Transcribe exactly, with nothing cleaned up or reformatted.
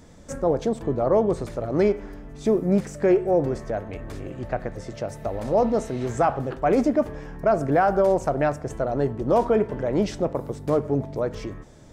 Лачинскую дорогу со стороны Сюникской области Армении. И, как это сейчас стало модно, среди западных политиков разглядывал с армянской стороны в бинокль погранично-пропускной пункт Лачин.